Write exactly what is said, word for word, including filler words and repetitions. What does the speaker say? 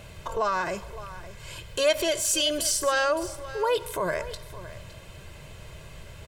Why? If it seems slow, wait for it.